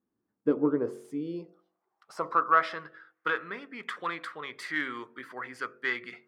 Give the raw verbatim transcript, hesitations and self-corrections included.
that we're going to see some progression, but it may be twenty twenty-two before he's a big